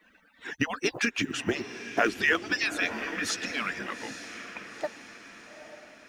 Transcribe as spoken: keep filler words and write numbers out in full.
He will introduce me as the amazing Mysterio.